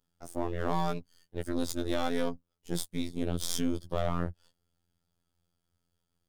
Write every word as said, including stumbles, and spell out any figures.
platform you're on. And if you're listening to the audio, just be, you know, soothed by our